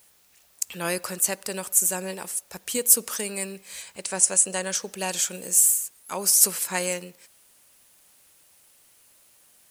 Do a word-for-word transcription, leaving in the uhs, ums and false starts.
neue Konzepte noch zu sammeln, auf Papier zu bringen, etwas, was in deiner Schublade schon ist, auszufeilen.